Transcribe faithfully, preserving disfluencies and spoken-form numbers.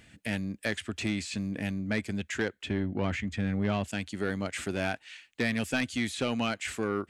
and expertise and, and making the trip to Washington, and we all thank you very much for that. Daniel, thank you so much for